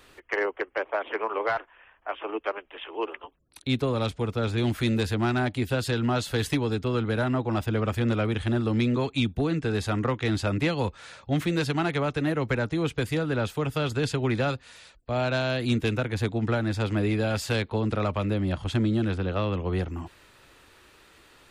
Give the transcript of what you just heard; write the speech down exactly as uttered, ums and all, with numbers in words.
creo que empieza a ser un lugar absolutamente seguro, ¿no? Y todas las puertas de un fin de semana, quizás el más festivo de todo el verano, con la celebración de la Virgen el domingo y Puente de San Roque en Santiago. Un fin de semana que va a tener operativo especial de las fuerzas de seguridad para intentar que se cumplan esas medidas contra la pandemia. José Miñones, delegado del Gobierno.